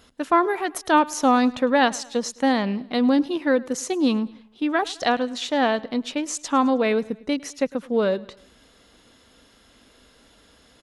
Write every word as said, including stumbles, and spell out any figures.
The farmer had stopped sawing to rest just then, and when he heard the singing, he rushed out of the shed and chased Tom away with a big stick of wood.